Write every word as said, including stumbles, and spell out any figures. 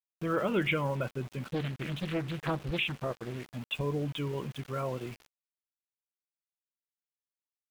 There are other general methods, including the integer decomposition property and total dual integrality.